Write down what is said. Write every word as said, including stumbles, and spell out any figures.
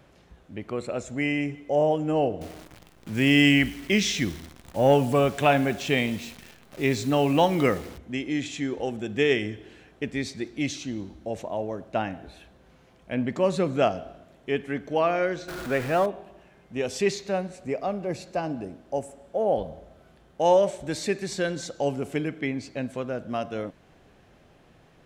Because as we all know, the issue of uh, climate change is no longer the issue of the day, it is the issue of our times. And because of that, it requires the help, the assistance, the understanding of all of the citizens of the Philippines, and for that matter,